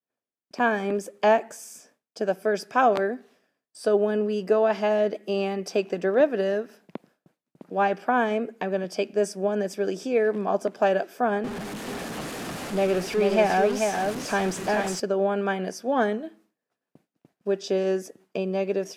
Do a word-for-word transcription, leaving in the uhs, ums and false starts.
times x to the first power. So when we go ahead and take the derivative, y prime, I'm going to take this one that's really here, multiply it up front, negative three halves, halves times x to the one minus one, which is a negative